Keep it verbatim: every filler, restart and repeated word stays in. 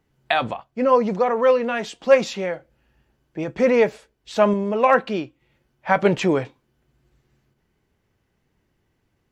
ever. You know, you've got a really nice place here. Be a pity if some malarkey happened to it.